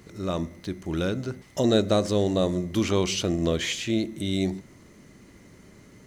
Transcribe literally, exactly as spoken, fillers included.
lamp typu L E D. One dadzą nam duże oszczędności i